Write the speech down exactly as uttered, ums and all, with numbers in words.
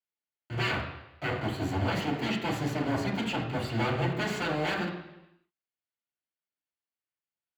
Ако се замислите, ще се съгласите, че последните са не